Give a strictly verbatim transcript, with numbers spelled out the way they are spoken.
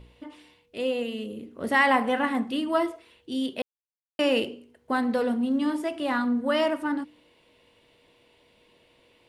eh, o sea, las guerras antiguas y eh, cuando los niños se quedan huérfanos,